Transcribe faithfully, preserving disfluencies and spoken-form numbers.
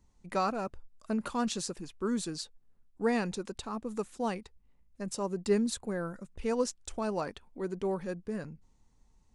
He got up, unconscious of his bruises, ran to the top of the flight, and saw the dim square of palest twilight where the door had been.